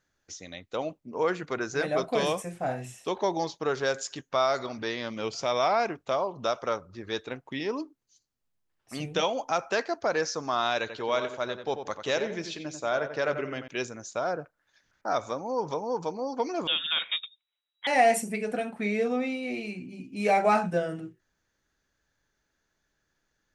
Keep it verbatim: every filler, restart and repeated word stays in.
assim, né? Então, hoje, por exemplo, Melhor eu coisa que tô, você faz. tô com alguns projetos que pagam bem o meu salário e tal, dá para viver tranquilo. Sim. Então, até que apareça uma área que eu olhe e fale, pô, pá, quero investir nessa área, quero abrir uma empresa nessa área. Ah, vamos, vamos, vamos, vamos levar. É, você fica tranquilo e, e, e aguardando.